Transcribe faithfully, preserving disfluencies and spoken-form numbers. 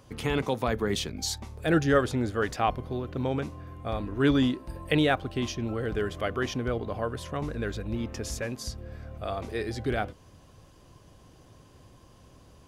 Mechanical vibrations. Energy harvesting is very topical at the moment. Um, really, any application where there's vibration available to harvest from and there's a need to sense um, is a good app.